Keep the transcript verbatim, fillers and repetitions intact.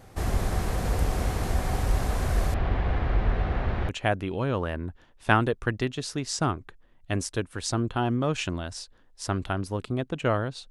which had the oil in, found it prodigiously sunk, and stood for some time motionless, sometimes looking at the jars,